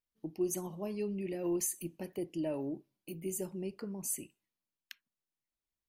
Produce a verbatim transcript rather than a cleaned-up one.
opposant Royaume du Laos et Pathet Lao, est désormais commencé.